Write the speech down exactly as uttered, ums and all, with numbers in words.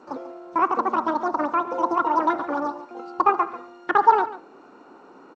Solo estos recursos resplandecientes como el sol y su vestido se volvieron blancas como la nieve. De pronto, aparecieron